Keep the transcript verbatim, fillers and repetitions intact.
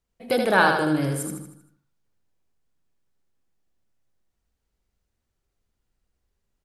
Pedrada mesmo.